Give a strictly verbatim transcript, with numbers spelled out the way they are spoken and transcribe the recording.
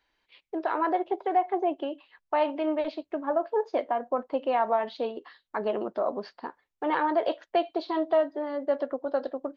কিন্তু আমাদের ক্ষেত্রে দেখা যায় কি, কয়েকদিন বেশ একটু ভালো খেলছে, তারপর থেকে আবার সেই আগের মতো অবস্থা। মানে আমাদের এক্সপেকটেশনটা যতটুকু ততটুকুর